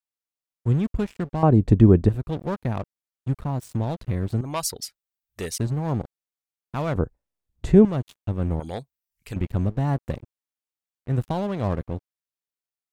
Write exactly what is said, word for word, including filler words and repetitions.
When you push your body to do a difficult workout, you cause small tears in the muscles. This is normal. However, too much of a normal can become a bad thing. In the following article,